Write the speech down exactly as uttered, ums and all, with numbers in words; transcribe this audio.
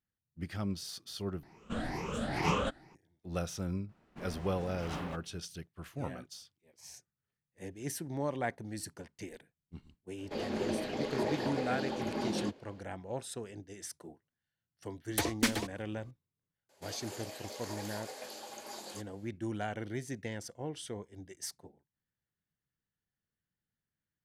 becomes sort of lesson as well as an artistic performance. Yeah, yes. Uh, it's more like a musical theater. Mm-hmm. We because we do a lot of education program also in the school, from Virginia, Maryland, Washington, Performing Arts. You know, we do a lot of residence also in the school.